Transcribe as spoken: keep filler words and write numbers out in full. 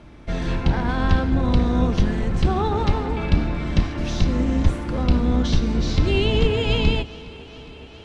A może to wszystko się śni?